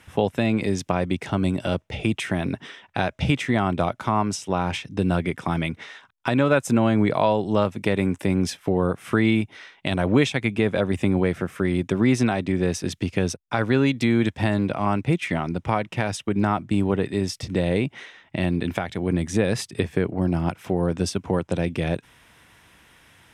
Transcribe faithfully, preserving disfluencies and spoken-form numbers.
full thing is by becoming a patron at patreon.com slash the nugget climbing. I know that's annoying. We all love getting things for free, and I wish I could give everything away for free. The reason I do this is because I really do depend on Patreon. The podcast would not be what it is today, and in fact, it wouldn't exist if it were not for the support that I get.